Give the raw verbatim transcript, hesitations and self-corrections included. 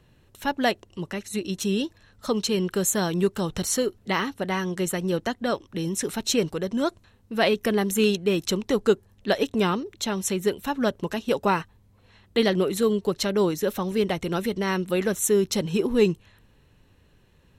pháp lệnh một cách duy ý chí, không trên cơ sở nhu cầu thật sự đã và đang gây ra nhiều tác động đến sự phát triển của đất nước. Vậy cần làm gì để chống tiêu cực, lợi ích nhóm trong xây dựng pháp luật một cách hiệu quả? Đây là nội dung cuộc trao đổi giữa phóng viên Đài Tiếng nói Việt Nam với luật sư Trần Hữu Huỳnh.